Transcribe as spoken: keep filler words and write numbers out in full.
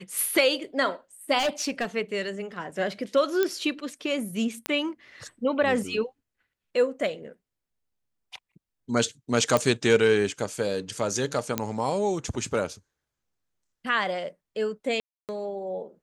Sei não, sete cafeteiras em casa. Eu acho que todos os tipos que existem no Brasil, uhum. eu tenho. Mas, mas cafeteiras, café de fazer café normal ou tipo expresso? Cara, eu tenho